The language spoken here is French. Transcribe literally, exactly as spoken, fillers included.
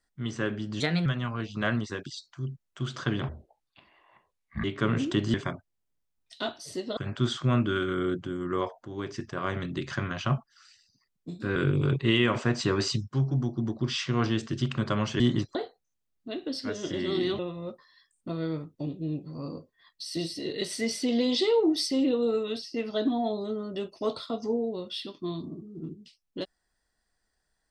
mais ils s'habillent jamais de manière originale, mais ils s'habillent tous, tous très bien. Et comme je t'ai dit, enfin, Ah, c'est vrai. ils prennent tous soin de, de leur peau, et cetera. Ils mettent des crèmes, machin. Euh, et en fait, il y a aussi beaucoup, beaucoup, beaucoup de chirurgie esthétique, notamment chez les filles. Oui, ouais, parce que Ouais, j'en ai. c'est Euh, euh, bon, euh, c'est c'est- c'est- c'est léger ou c'est euh, c'est vraiment euh, de gros travaux euh, sur un.